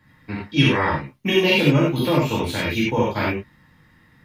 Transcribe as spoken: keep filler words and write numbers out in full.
อิหร่านหนึ่งในจำนวนผู้ต้องสงสัยที่พัวพัน